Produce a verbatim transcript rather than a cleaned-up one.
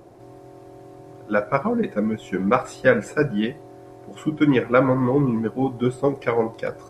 La parole est à Monsieur Martial Saddier, pour soutenir l'amendement numéro deux cent quarante-quatre.